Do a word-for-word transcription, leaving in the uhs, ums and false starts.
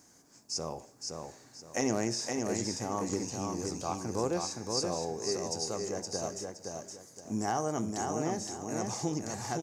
So, so, so. Anyways, anyways, as you can tell, I'm getting heated as I'm talking about it. So, it's a subject that, now that I'm doing it, and I've only been